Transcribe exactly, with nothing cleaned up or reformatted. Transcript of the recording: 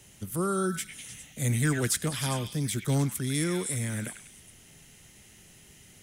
The Verge and hear what's go- how things are going for you. And